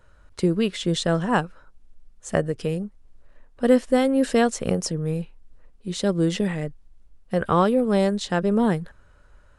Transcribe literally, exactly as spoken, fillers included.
Two weeks you shall have, said the king, but if then you fail to answer me, you shall lose your head, and all your lands shall be mine.